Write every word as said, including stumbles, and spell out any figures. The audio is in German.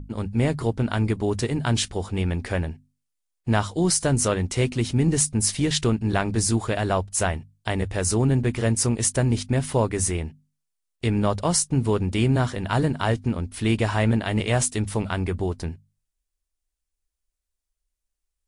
und mehr Gruppenangebote in Anspruch nehmen können. Nach Ostern sollen täglich mindestens vier Stunden lang Besuche erlaubt sein, eine Personenbegrenzung ist dann nicht mehr vorgesehen. Im Nordosten wurden demnach in allen Alten- und Pflegeheimen eine Erstimpfung angeboten.